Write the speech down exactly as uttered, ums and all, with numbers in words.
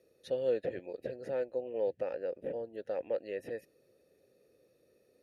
想去屯門青山公路達仁坊要搭乜嘢車